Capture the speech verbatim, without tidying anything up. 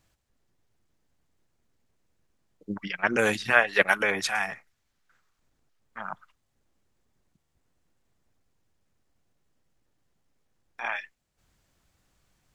อู้อย่างนั้นเลยใช่อย่างนั้นเลยใช่อ่าใช่